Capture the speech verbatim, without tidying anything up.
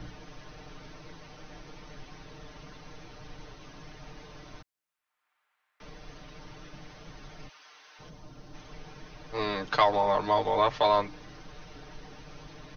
Hmm, kalmalar malmalar falan.